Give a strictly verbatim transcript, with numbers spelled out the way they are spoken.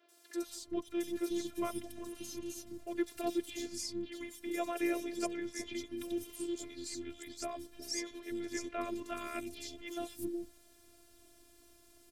Os delicados fatos, o deputado diz que o I P amarelo está presente em todos os municípios do estado, sendo representado na arte e na